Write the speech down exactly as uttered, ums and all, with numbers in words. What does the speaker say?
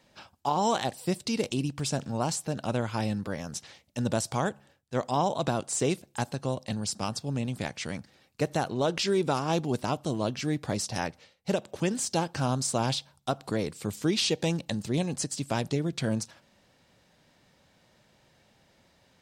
All at fifty to eighty percent less than other high-end brands. And the best part? They're all about safe, ethical, and responsible manufacturing. Get that luxury vibe without the luxury price tag. Hit up quince.com slash upgrade for free shipping and three sixty-five day returns.